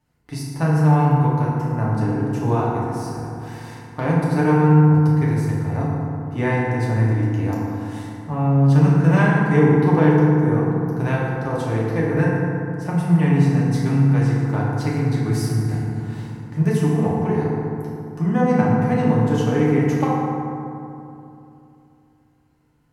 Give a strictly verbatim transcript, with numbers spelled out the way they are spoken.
비슷한 상황인 것 같은 남자를 좋아하게 됐어요. 과연 두 사람은 어떻게 됐을까요? 비하인드 전해드릴게요. 어, 저는 그날 그의 오토바이를 탔고요. 그날부터 저의 퇴근은 삼십 년이 지난 지금까지 그가 책임지고 있습니다. 근데 조금 억울해요. 분명히 남편이 먼저 저에게 초밥